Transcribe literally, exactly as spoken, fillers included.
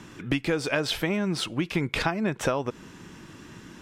Because as fans, we can kind of tell that